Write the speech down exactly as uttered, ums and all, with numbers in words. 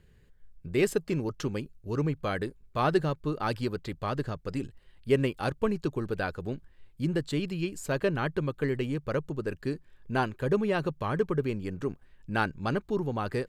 தேசத்தின் ஒற்றுமை, ஒருமைப்பாடு, பாதுகாப்பு ஆகியவற்றைப் பாதுகாப்பதில் என்னை அர்ப்பணித்துக் கொள்வதாகவும், இந்தச் செய்தியை சக நாட்டு மக்களிடையே பரப்புவதற்கு நான் கடுமையாகப் பாடுபடுவேன் என்றும் நான் மனப்பூர்வமாக